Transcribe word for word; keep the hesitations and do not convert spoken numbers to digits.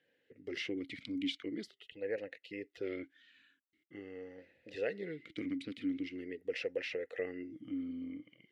большого технологического места, тут, наверное, какие-то э, дизайнеры, которым обязательно нужно иметь большой-большой экран, э,